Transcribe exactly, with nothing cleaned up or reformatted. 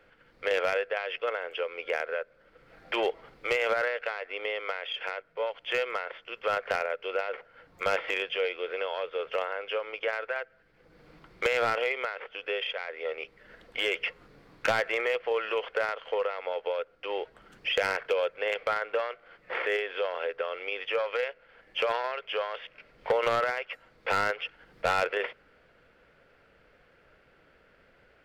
محور دشگان انجام می‌گردد. دو. محور قدیمی مشهد باغچه مسدود و تردد از مسیر جایگزین آزادراه انجام می‌گردد. محورهای مسدود شریانی: یک. قدیم فلدختر خرم‌آباد. دو. شهداد نهبندان. سه. زاهدان میرجاوه. چهار. جاسپ کنارک. پنج. بردست